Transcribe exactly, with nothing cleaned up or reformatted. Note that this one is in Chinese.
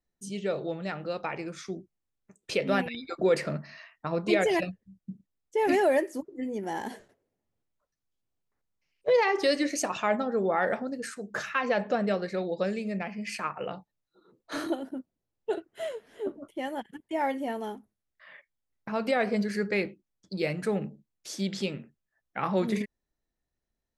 记着我们两个把这个树撇断的一个过程，嗯、然后第二天，竟然没有人阻止你们，因为大家觉得就是小孩闹着玩，然后那个树咔一下断掉的时候，我和另一个男生傻了。天哪！那第二天呢？然后第二天就是被严重批评，然后就是